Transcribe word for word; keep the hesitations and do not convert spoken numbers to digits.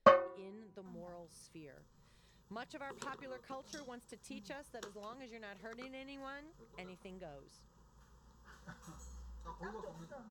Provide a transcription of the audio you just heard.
in the moral sphere. Much of our popular culture wants to teach us that as long as you're not hurting anyone, anything goes.